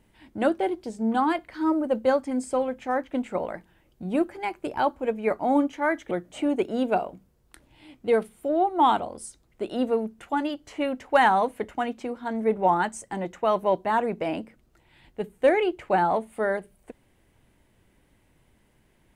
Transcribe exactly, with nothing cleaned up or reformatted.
Note that it does not come with a built-in solar charge controller. You connect the output of your own charge controller to the Evo. There are four models, the Evo twenty-two twelve for twenty-two hundred watts and a twelve volt battery bank, the thirty twelve for